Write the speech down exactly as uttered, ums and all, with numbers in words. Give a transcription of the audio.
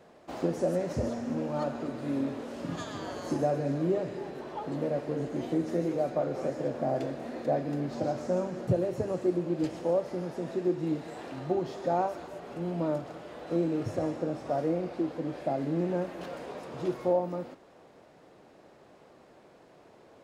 Sua Excelência, num ato de cidadania, a primeira coisa que fez foi ligar para o secretário da administração. A Excelência não tem medido esforços no sentido de buscar uma eleição transparente e cristalina, de forma